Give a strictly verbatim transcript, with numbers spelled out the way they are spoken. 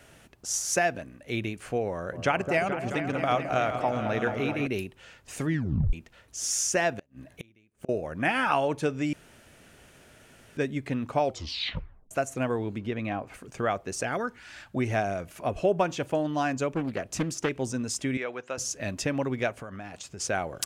seven eight eight four. Jot it down if you're thinking about uh, calling later. eight eight eight, three eight, seven eight eight four. Now to the that you can call to. That's the number we'll be giving out throughout this hour. We have a whole bunch of phone lines open. We got Tim Staples in the studio with us. And Tim, what do we got for a match this hour?